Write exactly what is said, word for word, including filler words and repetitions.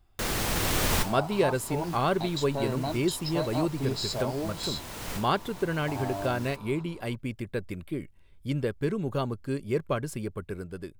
மத்திய அரசின் ஆர்விஒய் எனும் தேசிய வயோதிகர் திட்டம் மற்றும் மாற்றுத்திறனாளிகளுக்கான ஏடிஐபி திட்டத்தின் கீழ் இந்த பெருமுகாமுக்கு ஏற்பாடு செய்யப்பட்டிருந்தது.